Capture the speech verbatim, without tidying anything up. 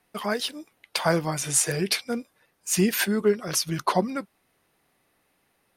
Bereichen, teilweise seltenen, Seevögeln als willkommene